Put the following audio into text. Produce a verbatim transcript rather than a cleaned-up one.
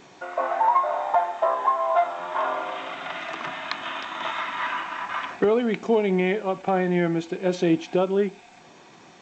Early recording pioneer Mister S H Dudley